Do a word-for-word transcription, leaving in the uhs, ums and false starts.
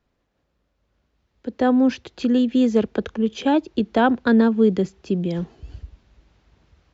потому что телевизор подключать и там она выдаст тебе